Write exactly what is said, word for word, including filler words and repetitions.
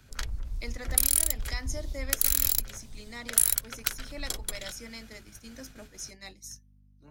El tratamiento del cáncer debe ser multidisciplinario, pues exige la cooperación entre distintos profesionales.